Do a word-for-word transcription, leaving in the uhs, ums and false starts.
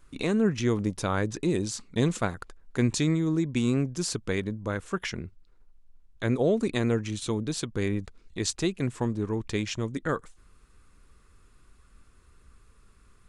The energy of the tides is, in fact, continually being dissipated by friction, and all the energy so dissipated is taken from the rotation of the Earth.